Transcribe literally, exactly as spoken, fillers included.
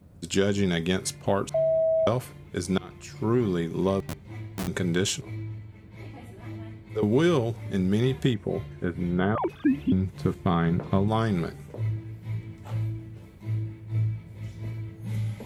judging against parts of itself is not truly love unconditional. The will in many people is now seeking to find alignment.